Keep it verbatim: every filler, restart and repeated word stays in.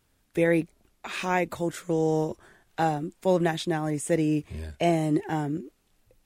very high cultural, um, full of nationality city. Yeah. And um,